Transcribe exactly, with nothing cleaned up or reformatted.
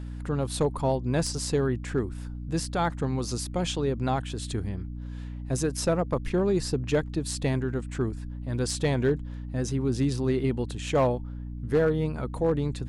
doctrine of so-called necessary truth. This doctrine was especially obnoxious to him, as it set up a purely subjective standard of truth, and a standard, as he was easily able to show, varying according to